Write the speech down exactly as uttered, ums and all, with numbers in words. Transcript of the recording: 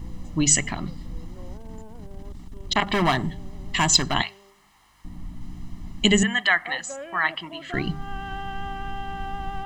we succumb. Chapter one. Passerby. It is in the darkness where I can be free.